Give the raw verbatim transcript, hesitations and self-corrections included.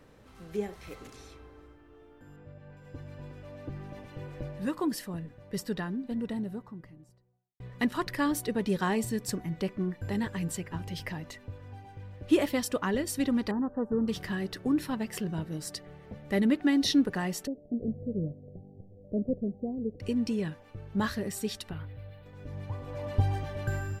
wirke ich. Wirkungsvoll bist du dann, wenn du deine Wirkung kennst. Ein Podcast über die Reise zum Entdecken deiner Einzigartigkeit. Hier erfährst du alles, wie du mit deiner Persönlichkeit unverwechselbar wirst, deine Mitmenschen begeistert und inspiriert. Dein Potenzial liegt in dir. Mache es sichtbar.